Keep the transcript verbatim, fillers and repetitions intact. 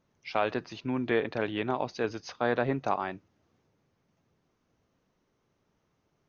Schaltet sich nun der Italiener aus der Sitzreihe dahinter ein.